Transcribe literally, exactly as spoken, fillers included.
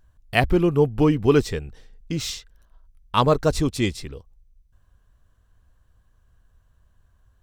Apollo নব্বই বলেছেন, ইস, আমার কাছেও চেয়েছিল